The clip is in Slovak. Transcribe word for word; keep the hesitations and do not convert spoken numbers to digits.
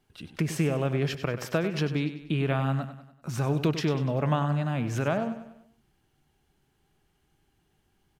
Ty si ale vieš predstaviť, že by Irán zaútočil normálne na Izrael?